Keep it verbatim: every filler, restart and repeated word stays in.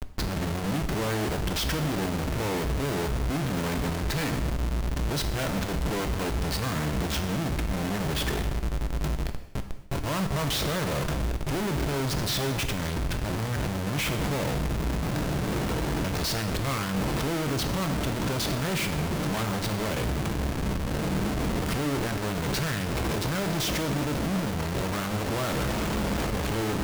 and a unique way of distributing the flow of fluid evenly in the tank. This patented flow-plate design is unique in the industry. Upon pump startup, fluid fills the surge tank to provide an initial flow. At the same time, fluid is pumped to the destination miles away. The fluid entering the tank is now distributed evenly around the bladder. The fluid